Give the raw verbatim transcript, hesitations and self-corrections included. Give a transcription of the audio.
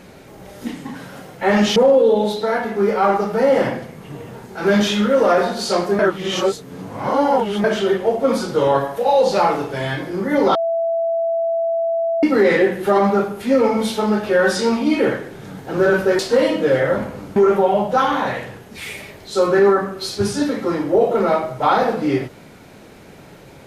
And she rolls practically out of the van. And then she realizes something. She goes, oh, she actually opens the door, falls out of the van, and realizes inebriated from the fumes from the kerosene heater. And that if they stayed there, they would have all died. So they were specifically woken up by the vehicle.